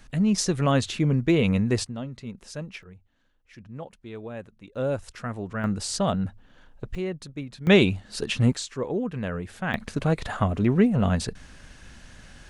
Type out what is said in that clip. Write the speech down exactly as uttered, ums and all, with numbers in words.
Any civilized human being in this nineteenth century should not be aware that the Earth travelled round the Sun appeared to be to me such an extraordinary fact that I could hardly realise it.